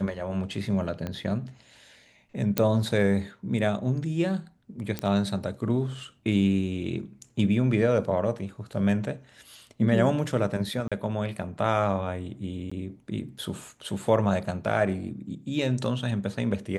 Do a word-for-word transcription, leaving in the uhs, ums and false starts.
me llamó muchísimo la atención. Entonces, mira, un día yo estaba en Santa Cruz y, y vi un video de Pavarotti justamente y me llamó Mm. mucho la atención de cómo él cantaba y, y- y su, su forma de cantar y, y- y entonces empecé a investigar